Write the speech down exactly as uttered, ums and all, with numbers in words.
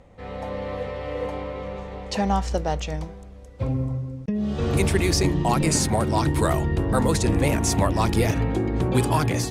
Turn off the bedroom. Introducing August Smart Lock Pro, our most advanced smart lock yet. With August,